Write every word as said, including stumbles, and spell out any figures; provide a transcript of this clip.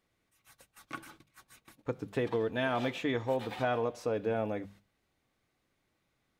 Put the tape over it. Now make sure you hold the paddle upside down like